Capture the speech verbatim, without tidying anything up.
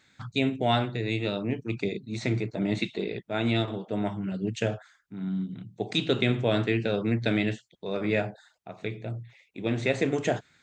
tiempo antes de ir a dormir, porque dicen que también si te bañas o tomas una ducha mm, poquito tiempo antes de irte a dormir, también eso todavía afecta. Y bueno, si hace muchas